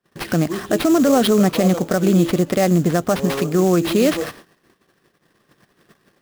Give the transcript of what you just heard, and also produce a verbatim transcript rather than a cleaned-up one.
о чем и доложил начальник управления территориальной безопасности ГИ О И Ч С